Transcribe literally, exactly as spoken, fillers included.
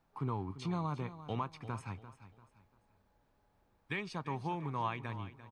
区の内側でお待ちください。電車とホームの間に